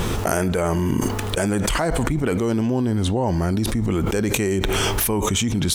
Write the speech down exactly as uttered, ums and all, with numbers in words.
And um, and the type of people that go in the morning as well, man. These people are dedicated, focused. You can just